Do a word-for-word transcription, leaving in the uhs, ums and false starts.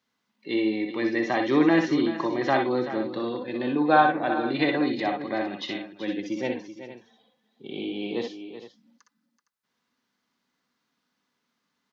eh, pues desayunas y comes algo de pronto en el lugar, algo ligero y ya por la noche vuelves y cenas. Eh, es